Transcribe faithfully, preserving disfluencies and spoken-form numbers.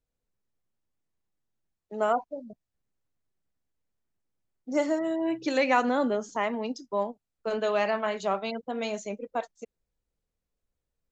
Nossa, que legal. Não, dançar é muito bom. Quando eu era mais jovem, eu também, eu sempre participei.